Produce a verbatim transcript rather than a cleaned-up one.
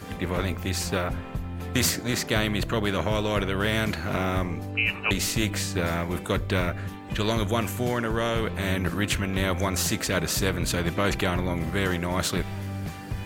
I think this uh, this this game is probably the highlight of the round. Um, six, uh, we've got uh, Geelong have won four in a row, and Richmond now have won six out of seven. So they're both going along very nicely.